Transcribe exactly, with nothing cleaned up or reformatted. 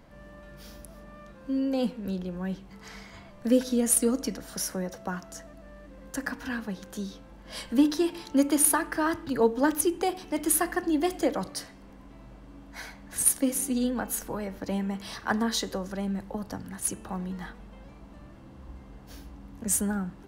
Не, мили мои, веќе ја си отидов во својот пат. Така права и ти. Веќе не те сакаат ни облаците, не те сакаат ни ветерот. Све си имат свое време, а нашето време одамна си помина. Знам,